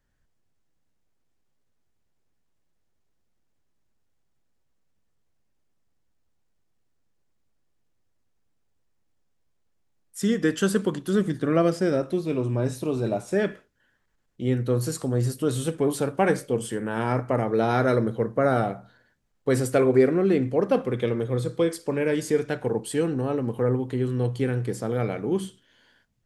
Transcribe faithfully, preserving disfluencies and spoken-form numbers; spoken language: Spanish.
Sí, de hecho hace poquito se filtró la base de datos de los maestros de la S E P. Y entonces, como dices tú, eso se puede usar para extorsionar, para hablar, a lo mejor para, pues hasta al gobierno le importa, porque a lo mejor se puede exponer ahí cierta corrupción, ¿no? A lo mejor algo que ellos no quieran que salga a la luz.